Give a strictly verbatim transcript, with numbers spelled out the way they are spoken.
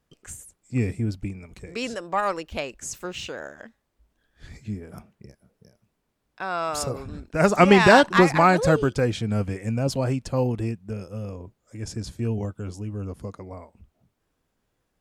cakes. Yeah, he was beating them cakes. Beating them barley cakes for sure. Yeah, yeah, yeah. Um, so that's. I yeah, mean, that was I, my I really, interpretation of it, and that's why he told it the. Uh, I guess his field workers leave her the fuck alone.